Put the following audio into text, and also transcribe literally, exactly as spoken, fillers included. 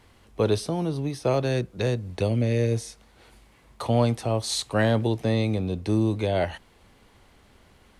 But as soon as we saw that that dumbass coin toss scramble thing and the dude got